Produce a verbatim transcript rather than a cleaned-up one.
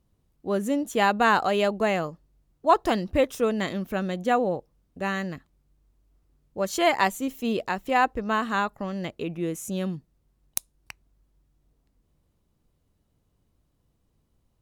wɔ Zintiaba a ɔyɛ Goil. Wɔtɔn petro na mframagya wɔ Ghana. Wɔhyɛɛ ase fii afe apem ahaakron na aduosia mu.